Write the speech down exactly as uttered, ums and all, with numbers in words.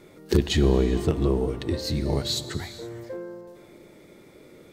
The joy of the Lord is your strength.